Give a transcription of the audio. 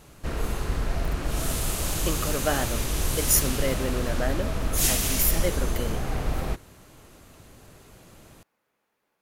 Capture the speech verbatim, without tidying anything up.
Encorvado, el sombrero en una mano, la guisa de broquel.